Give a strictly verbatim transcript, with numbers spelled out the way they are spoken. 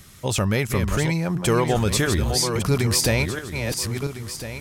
are made from premium, durable materials, including stain,